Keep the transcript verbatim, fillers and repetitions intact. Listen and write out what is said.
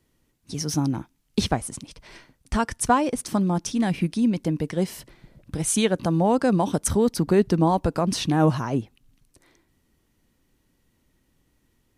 Jesus Anna: Ich weiß es nicht. Tag zwei ist von Martina Hügi mit dem Begriff «Pressiert am Morgen, macht's kurz und geht am Abend ganz schnell heim».